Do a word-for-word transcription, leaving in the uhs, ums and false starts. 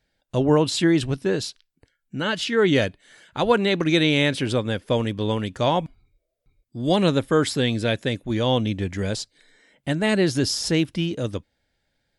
a World Series with this? Not sure yet. I wasn't able to get any answers on that phony baloney call. One of the first things I think we all need to address, and that is the safety of the